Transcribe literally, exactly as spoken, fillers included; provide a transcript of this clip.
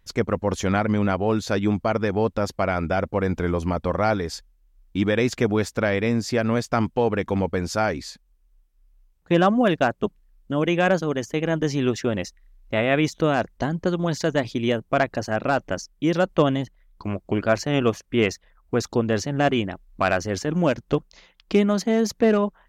que proporcionarme una bolsa y un par de botas para andar por entre los matorrales, y veréis que vuestra herencia no es tan pobre como pensáis. El amo del gato no brigara sobre estas grandes ilusiones. Le había visto dar tantas muestras de agilidad para cazar ratas y ratones, como colgarse de los pies o esconderse en la harina para hacerse el muerto, que no se esperó